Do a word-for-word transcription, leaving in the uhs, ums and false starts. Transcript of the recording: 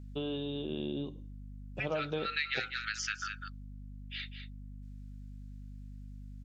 Ee, herhalde gel gelmez